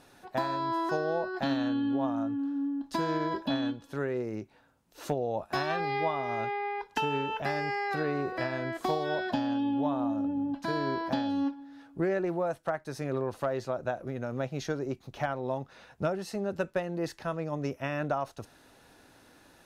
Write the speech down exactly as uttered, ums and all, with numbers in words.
and four and one, two and three, four and one, two and three and four and one, two and. Really worth practicing a little phrase like that, you know, making sure that you can count along, noticing that the bend is coming on the and after.